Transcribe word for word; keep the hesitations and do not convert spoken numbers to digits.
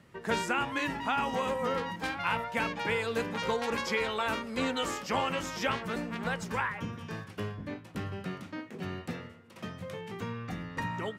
Cause I'm in power. I've got bail if we go to jail. I mean us, join us jumping, that's right. Don't